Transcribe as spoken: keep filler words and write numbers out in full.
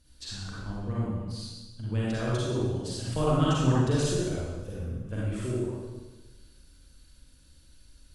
Tancred runs, and went out to the woods, and fought a much more desperate battle with them than before.